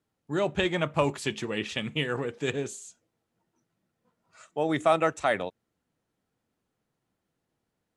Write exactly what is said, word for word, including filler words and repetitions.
Real pig in a poke situation here with this. Well, we found our title.